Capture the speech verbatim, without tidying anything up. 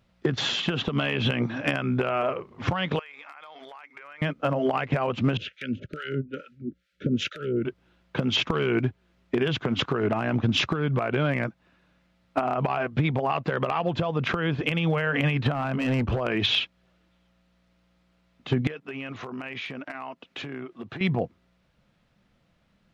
it's just amazing. And uh, frankly, I don't like doing it. I don't like how it's misconstrued, construed, construed. It is construed. I am construed by doing it uh, by people out there. But I will tell the truth anywhere, anytime, any place to get the information out to the people.